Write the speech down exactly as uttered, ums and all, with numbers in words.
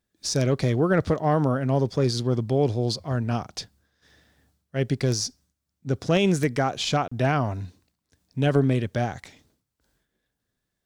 said, okay, we're going to put armor in all the places where the bullet holes are not, right? Because the planes that got shot down never made it back.